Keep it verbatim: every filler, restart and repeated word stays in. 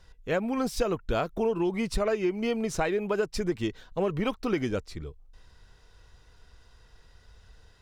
Ambulance চালকটা কোনও রোগী ছাড়াই এমনি এমনি সাইরেন বাজাচ্ছে দেখে আমার বিরক্ত লেগে যাচ্ছিল।